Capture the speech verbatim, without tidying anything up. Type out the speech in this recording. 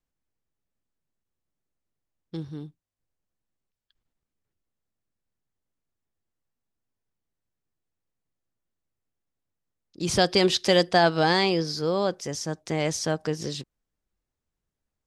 Ujú. E só temos que tratar bem os outros, é só, é só coisas.